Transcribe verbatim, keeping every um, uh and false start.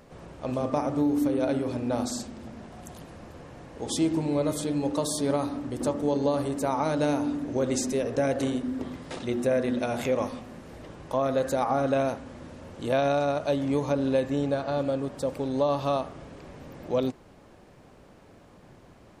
أما بعد فيا أيها الناس أوصيكم ونفسي المقصرة بتقوى الله تعالى والاستعداد للدار الآخرة. قال تعالى: يا أيها الذين آمنوا اتقوا الله وال